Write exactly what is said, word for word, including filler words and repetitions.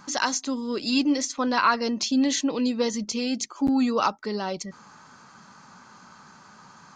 Der Name des Asteroiden ist von der argentinischen Universität Cuyo abgeleitet.